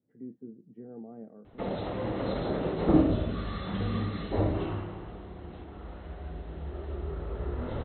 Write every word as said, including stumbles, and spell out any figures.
produces Jeremiah our